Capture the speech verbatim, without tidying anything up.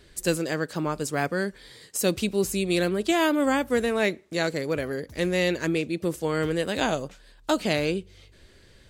doesn't ever come off as rapper. So people see me and I'm like, yeah, I'm a rapper. And they're like, yeah, okay, whatever. And then I maybe perform and they're like, oh, okay.